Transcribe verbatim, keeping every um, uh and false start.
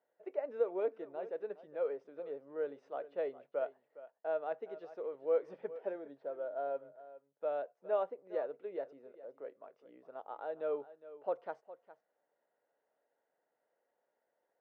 I think it ended up working nicely. I don't know if you noticed, there was only a really slight change, but um, I think it just sort of works a bit better with each other. Um, but no, I think, yeah, the Blue Yeti is a, a great mic to use, and I, I know podcast